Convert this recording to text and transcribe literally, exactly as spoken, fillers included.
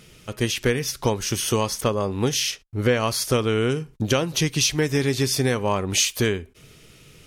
Ateşperest komşusu hastalanmış ve hastalığı can çekişme derecesine varmıştı.